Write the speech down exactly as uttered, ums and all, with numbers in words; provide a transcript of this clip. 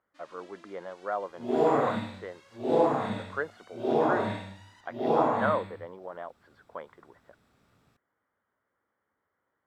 however, would be an irrelevant one, since the principle is true. I cannot know that anyone else is acquainted with him.